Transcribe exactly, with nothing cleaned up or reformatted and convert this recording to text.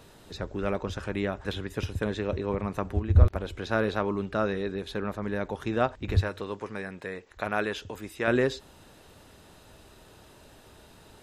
Se acuda a la Consejería de Servicios Sociales y Gobernanza Pública para expresar esa voluntad de, de ser una familia de acogida y que sea todo pues mediante canales oficiales.